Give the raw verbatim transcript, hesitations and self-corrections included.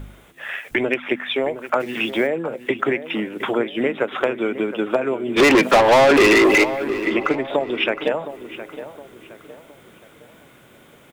Une réflexion individuelle et collective. Pour résumer, ça serait de, de, de valoriser les paroles et, et les connaissances de chacun.